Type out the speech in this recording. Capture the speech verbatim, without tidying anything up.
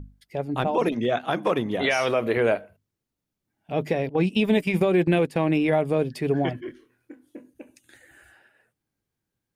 Kevin I'm Feldman? voting, yeah. I'm voting yes. Yeah, I would love to hear that. Okay. Well, even if you voted no, Tony, you're outvoted two to one.